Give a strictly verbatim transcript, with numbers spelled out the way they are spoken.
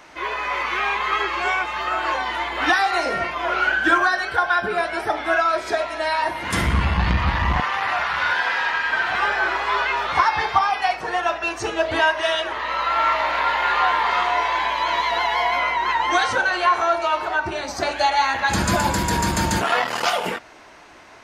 Lady, you ready to come up here and do some good old shaking ass? Happy birthday to little bitch in the building. Which one of y'all hoes gonna come up here and shake that ass like a